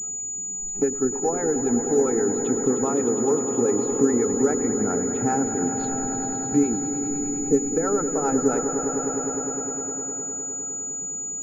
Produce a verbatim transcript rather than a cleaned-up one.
It requires employers to provide a workplace free of recognized hazards. B. It verifies I